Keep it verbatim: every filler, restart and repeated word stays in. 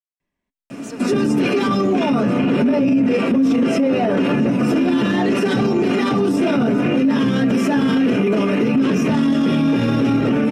Just the young one, maybe pushing ten. Somebody told me I was done, and I decided you're gonna dig my style.